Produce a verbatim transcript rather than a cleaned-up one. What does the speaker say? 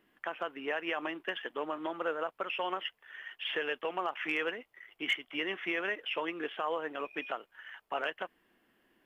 casa diariamente se toma el nombre de las personas, se le toma la fiebre y si tienen fiebre son ingresados en el hospital. Para esta